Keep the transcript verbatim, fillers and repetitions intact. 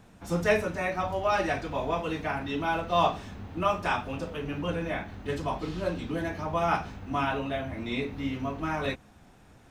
สนใจสนใจครับเพราะว่าอยากจะบอกว่าบริการดีมากแล้วก็นอกจากผมจะเป็นเมมเบอร์แล้วเนี่ยอยากจะบอกเพื่อนๆอีกด้วยนะครับว่ามาโรงแรมแห่งนี้ดีมากๆเลย